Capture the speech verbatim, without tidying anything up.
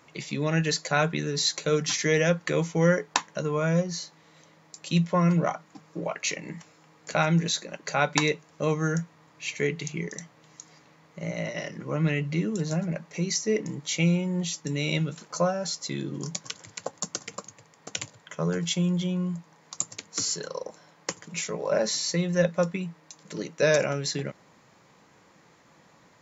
If you want to just copy this code straight up, go for it. Otherwise, keep on watching. I'm just going to copy it over straight to here. And what I'm going to do is I'm going to paste it and change the name of the class to color changing Sil. Control S, save that puppy, delete that, obviously don't.